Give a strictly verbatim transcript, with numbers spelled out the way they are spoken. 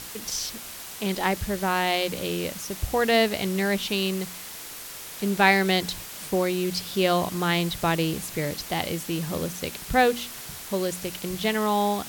and I provide a supportive and nourishing environment for you to heal mind, body, spirit. That is the holistic approach. Holistic in general